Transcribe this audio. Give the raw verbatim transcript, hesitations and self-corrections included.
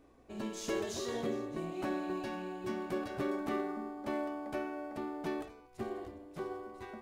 就是你。